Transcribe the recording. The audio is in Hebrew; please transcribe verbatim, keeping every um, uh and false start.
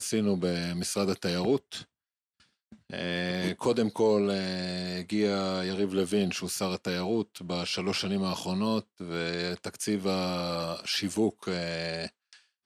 עשינו במשרד התיירות. קודם כל הגיע יריב לוין שהוא שר התיירות בשלוש שנים האחרונות, ותקציב השיווק